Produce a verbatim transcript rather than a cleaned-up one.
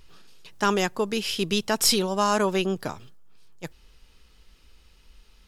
tam jakoby chybí ta cílová rovinka.